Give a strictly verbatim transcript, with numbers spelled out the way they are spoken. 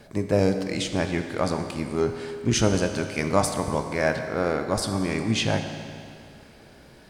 De őt ismerjük azon kívül műsorvezetőként, gasztroblogger, gasztronómiai újság.